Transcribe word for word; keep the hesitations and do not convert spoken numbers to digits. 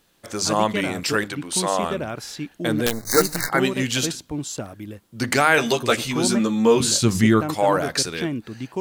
the zombie in Train to Busan, and then I mean, you just the guy looked like he was in the most severe car accident.